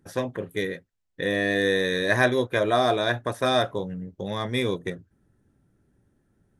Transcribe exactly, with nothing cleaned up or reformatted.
razón, porque eh, es algo que hablaba la vez pasada con, con un amigo que